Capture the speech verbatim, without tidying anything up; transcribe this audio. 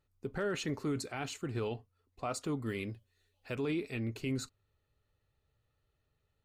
The parish includes Ashford Hill, Plaistow Green, Headley and Kings